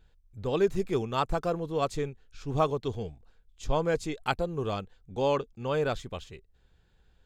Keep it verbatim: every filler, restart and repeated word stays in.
দলে থেকেও না থাকার মতো আছেন শুভাগত হোম। ছ ম্যাচে আটান্ন রান, গড় নয়ের আশপাশে